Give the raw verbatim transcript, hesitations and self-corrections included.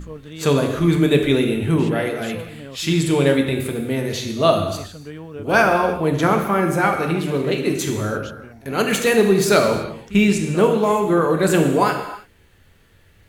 So like, who's manipulating who, right? Like, she's doing everything for the man that she loves. Well, when John finds out that he's related to her, and understandably so, he's no longer or doesn't want